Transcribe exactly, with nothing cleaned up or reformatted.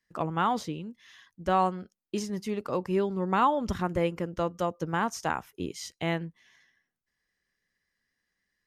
allemaal zien, dan is het natuurlijk ook heel normaal om te gaan denken dat dat de maatstaaf is. En